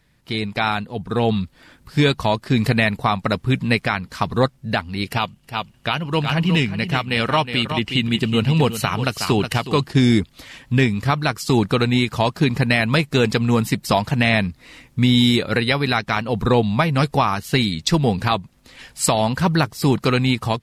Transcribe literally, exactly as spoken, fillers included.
เกณฑ์การอบรมเพื่อขอคืนคะแนนความประพฤติในการขับรถดังนี้ครับครับการอบรมครั้งที่หนึ่งนะครับในรอบปีปฏิทินมีจำนวนทั้งหมดสามหลักสูตรครับก็คือหนึ่งครับหลักสูตรกรณีขอคืนคะแนนไม่เกินจำนวนสิบสองคะแนนมีระยะเวลาการอบรมไม่น้อยกว่าสี่ชั่วโมงครับสองครับหลักสูตรกรณีขอ